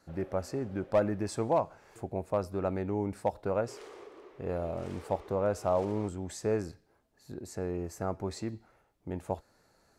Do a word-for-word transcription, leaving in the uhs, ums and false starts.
Dépasser, de ne pas les décevoir. Il faut qu'on fasse de la Méno une forteresse. Et euh, une forteresse à onze ou seize, c'est impossible. Mais une forteresse